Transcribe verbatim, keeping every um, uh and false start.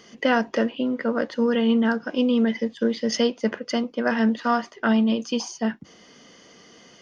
Teatel hingavad suure ninaga inimesed suisa seitse protsenti vähem saasteaineid sisse.